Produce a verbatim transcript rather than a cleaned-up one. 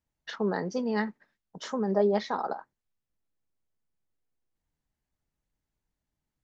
出门今年出门的也少了。